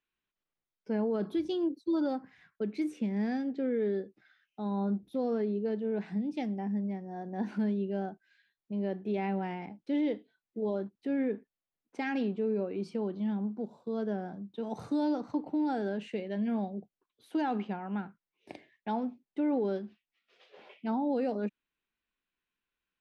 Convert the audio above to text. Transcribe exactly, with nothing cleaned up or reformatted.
对，我最近做的，我之前就是，嗯、做了一个就是很简单很简单的一个那个 D I Y，就是我就是家里就有一些我经常不喝的，就喝了喝空了的水的那种塑料瓶儿嘛，然后就是我，然后我有的。